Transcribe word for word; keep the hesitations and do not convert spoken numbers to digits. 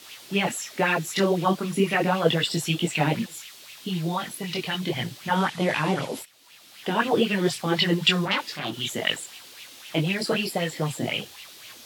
Yes, God still welcomes these idolaters to seek his guidance. He wants them to come to him, not their idols. God will even respond to them directly, he says. And here's what he says he'll say.